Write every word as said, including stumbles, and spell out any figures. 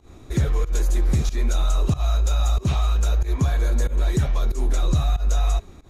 Причина, Лада, Лада, ты моя верная подруга, Лада.